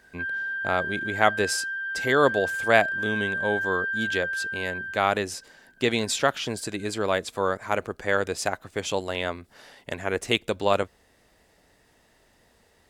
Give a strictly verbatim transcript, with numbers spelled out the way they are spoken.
Uh, we, we have this terrible threat looming over Egypt, and God is giving instructions to the Israelites for how to prepare the sacrificial lamb and how to take the blood of